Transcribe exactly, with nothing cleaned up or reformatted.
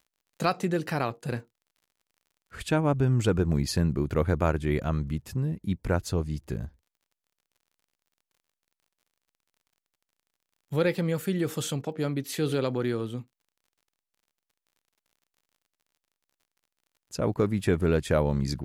Tratti del carattere. Chciałabym, żeby mój syn był trochę bardziej ambitny i pracowity. Vorrei che mio figlio fosse un po' più ambizioso e laborioso. Całkowicie wyleciało mi z głowy.